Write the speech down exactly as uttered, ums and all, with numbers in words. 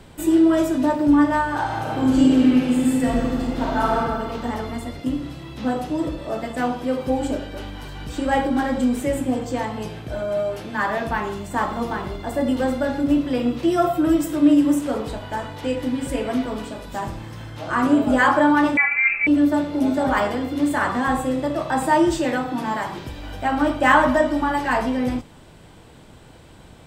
सीमुळे सुद्धा तुम्हाला तुमची इम्युनिटी सिस्टम, तुमची थकावट वगैरे घालवण्यासाठी भरपूर त्याचा उपयोग होऊ शकतो. शिवाय तुम्हाला ज्युसेस घ्यायचे आहेत, नारळ पाणी, साधं पाणी, असं दिवसभर तुम्ही प्लेंटी ऑफ फ्लुइड्स तुम्ही यूज करू शकता, ते तुम्ही सेवन करू शकता. आणि याप्रमाणे दिवसात तुमचा व्हायरल फ्लू साधा असेल तर तो असाही शेड ऑफ होणार आहे. त्यामुळे त्याबद्दल तुम्हाला काळजी करण्याची